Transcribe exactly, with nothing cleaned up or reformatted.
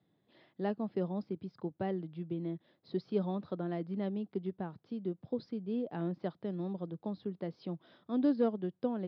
La conférence épiscopale du Bénin. Ceci rentre dans la dynamique du parti de procéder à un certain nombre de consultations. En deux heures de temps, les